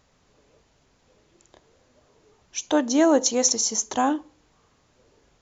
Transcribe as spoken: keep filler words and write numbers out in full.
что делать если сестра